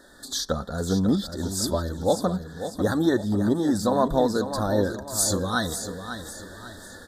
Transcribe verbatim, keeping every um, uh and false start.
Start, also nicht in zwei Wochen. Wir haben hier die Mini-Sommerpause Teil zwei.